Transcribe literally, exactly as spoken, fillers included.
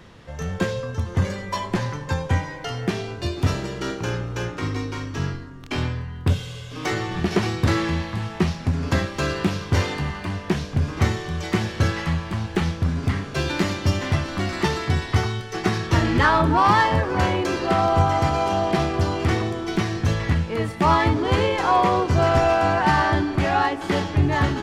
Now my rainbow is finally over, and here I sit remembering